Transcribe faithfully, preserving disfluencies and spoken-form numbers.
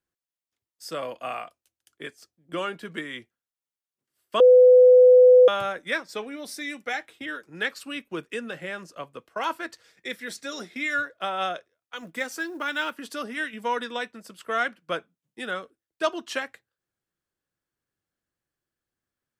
So uh, it's going to be fun. Uh, yeah, so we will see you back here next week with In the Hands of the Prophet. If you're still here, uh, I'm guessing by now, if you're still here, you've already liked and subscribed, but, you know, double check.